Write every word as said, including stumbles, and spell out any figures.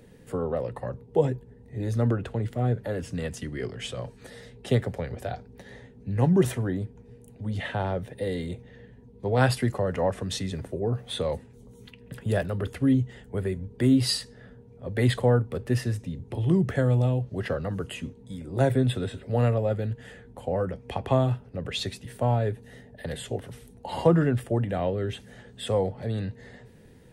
for a relic card, but it is numbered to twenty-five, and it's Nancy Wheeler, so can't complain with that. Number three, we have a, the last three cards are from season four, so yeah, number three, we have a base, a base card, but this is the blue parallel, which are number to eleven, so this is one out of eleven, card Papa, number sixty-five, and it sold for one hundred forty dollars, so, I mean,